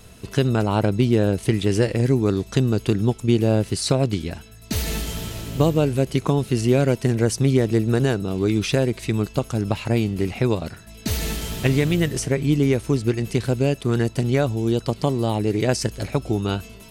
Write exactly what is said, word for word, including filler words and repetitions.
القمة العربية في الجزائر والقمة المقبلة في السعودية. بابا الفاتيكان في زيارة رسمية للمنامة ويشارك في ملتقى البحرين للحوار. اليمين الإسرائيلي يفوز بالانتخابات ونتنياهو يتطلع لرئاسة الحكومة.